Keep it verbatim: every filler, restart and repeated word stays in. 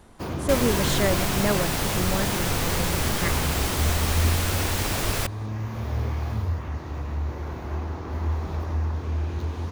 Sylvie was sure that no one could be more beautiful than Miss Cat.